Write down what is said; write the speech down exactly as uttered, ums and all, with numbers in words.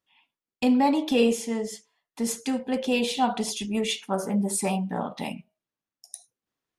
In many cases, this duplication of distribution was in the same building.